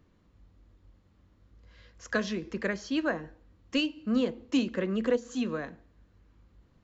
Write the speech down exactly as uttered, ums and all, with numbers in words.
скажи ты красивая ты нет ты некрасивая